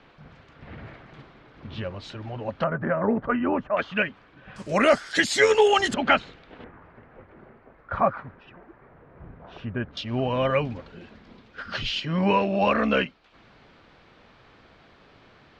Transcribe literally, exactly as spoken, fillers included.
邪魔する者は誰であろうと容赦はしない。俺は復讐の鬼と化す。覚悟しろ。血で血を洗うまで復讐は終わらない。